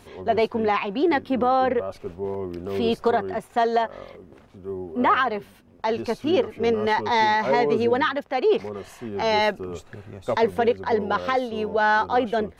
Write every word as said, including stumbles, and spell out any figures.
لديكم لاعبين كبار في كرة السلة، نعرف الكثير من آه هذه ونعرف تاريخ آه الفريق المحلي وأيضا